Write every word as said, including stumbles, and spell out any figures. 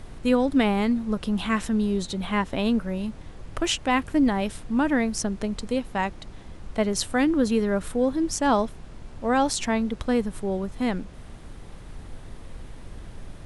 The old man, looking half amused and half angry, pushed back the knife, muttering something to the effect that his friend was either a fool himself or else trying to play the fool with him.